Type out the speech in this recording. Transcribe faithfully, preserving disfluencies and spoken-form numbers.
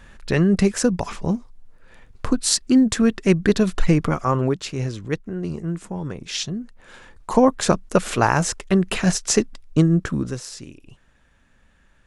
then takes a bottle, puts into it a bit of paper on which he has written the information, corks up the flask, and casts it into the sea.